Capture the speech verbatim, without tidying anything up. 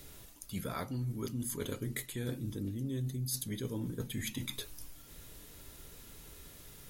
Die Wagen wurden vor der Rückkehr in den Liniendienst wiederum ertüchtigt.